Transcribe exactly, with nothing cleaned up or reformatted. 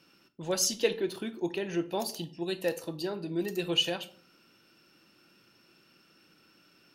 Voici quelques trucs auxquels je pense qu'il pourrait être bien de mener des recherches.